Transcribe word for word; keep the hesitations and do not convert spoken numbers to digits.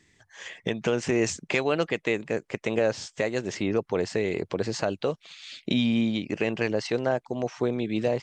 Entonces, qué bueno que, te- que tengas, te hayas decidido por ese, por ese salto. Y en relación a cómo fue mi vida